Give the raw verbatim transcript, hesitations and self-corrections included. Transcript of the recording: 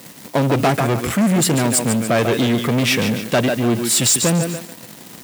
on the back of a previous announcement by the E U Commission that it would suspend